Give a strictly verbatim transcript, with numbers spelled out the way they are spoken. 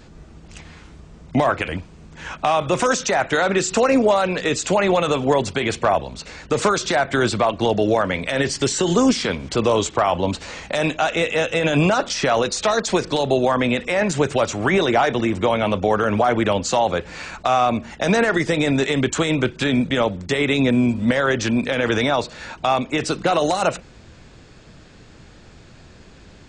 Marketing. Uh, the first chapter, I mean, it's twenty-one, it's twenty-one of the world's biggest problems. The first chapter is about global warming, and it's the solution to those problems. And uh, in, in a nutshell, it starts with global warming, it ends with what's really, I believe, going on the border and why we don't solve it. Um, and then everything in, the, in between, between, you know, dating and marriage and, and everything else. Um, it's got a lot of